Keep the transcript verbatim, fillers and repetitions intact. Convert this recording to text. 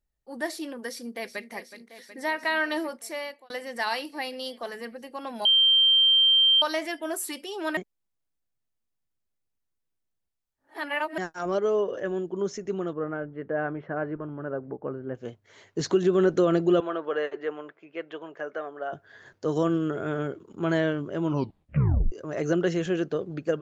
উদাসীন উদাসীন টাইপের থাকি, যার কারণে হচ্ছে কলেজে যাওয়াই হয়নি, কলেজের প্রতি কোনো ম- কলেজের কোনো স্মৃতি মনে ঠান্ডা হ্যাঁ, আমারও এমন কোনো স্মৃতি মনে পড়ে না যেটা আমি সারা জীবন মনে রাখবো কলেজ লাইফে। স্কুল জীবনে তো অনেকগুলো মনে পড়ে, যেমন ক্রিকেট যখন খেলতাম আমরা তখন আহ, মানে এমন হতো এক্সামটা শেষ হয়ে যেত বিকাল